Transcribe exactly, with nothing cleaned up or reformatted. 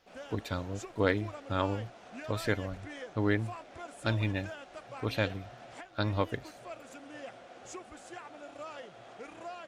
Bwytaol, gweu, mawl, osurwain, hywyn, anhunedd, pwllheli, anghofus.